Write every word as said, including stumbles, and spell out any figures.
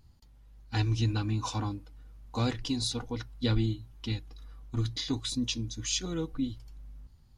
Аймгийн намын хороонд Горькийн сургуульд явъя гээд өргөдөл өгсөн чинь зөвшөөрөөгүй.